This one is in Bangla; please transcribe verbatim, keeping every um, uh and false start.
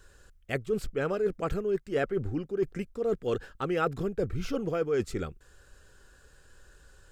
একজন স্প্যামারের পাঠানো একটি অ্যাপে ভুল করে ক্লিক করার পর আমি আধ ঘন্টা ভীষণ ভয়ে ভয়ে ছিলাম।